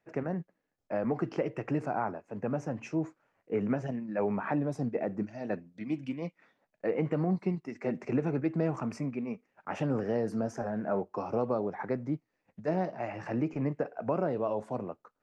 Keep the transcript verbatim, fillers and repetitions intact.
كمان آه، ممكن تلاقي التكلفه اعلى. فانت مثلا تشوف ال- مثلا لو محل مثلا بيقدمها لك ب مية جنيه، آه، انت ممكن تتك- تكلفك البيت مية وخمسين جنيه عشان الغاز مثلا او الكهرباء والحاجات دي. ده هيخليك ان انت بره يبقى اوفر لك.